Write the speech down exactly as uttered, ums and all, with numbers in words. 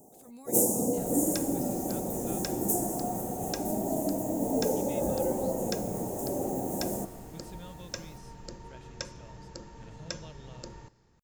For more info now. This is Malcolm Falcon. eBay Motors. With some elbow grease, fresh installs, and a whole lot of love.